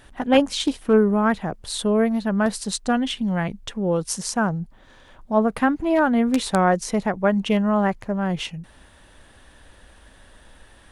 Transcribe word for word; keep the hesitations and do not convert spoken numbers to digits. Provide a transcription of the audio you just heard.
At length she flew right up, soaring at a most astonishing rate towards the sun, while the company on every side set up one general acclamation.